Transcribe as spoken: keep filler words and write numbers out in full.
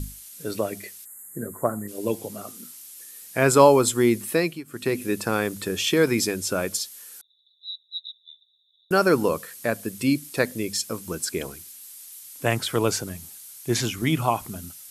is like, you know, climbing a local mountain. As always, Reed, thank you for taking the time to share these insights. Another look at the deep techniques of blitzscaling. Thanks for listening. This is Reed Hoffman,